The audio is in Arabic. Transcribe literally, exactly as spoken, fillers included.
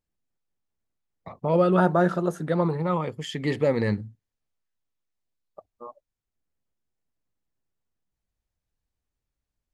هو بقى الواحد بقى يخلص الجامعة من هنا وهيخش الجيش بقى من هنا.